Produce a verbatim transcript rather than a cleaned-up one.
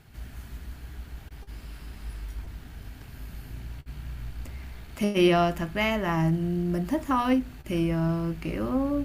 Thì, ờ, thật ra là mình thích thôi, thì, ờ, kiểu